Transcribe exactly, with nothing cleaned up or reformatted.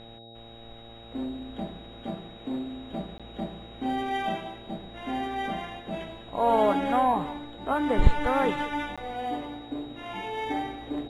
Oh no, ¿dónde estoy?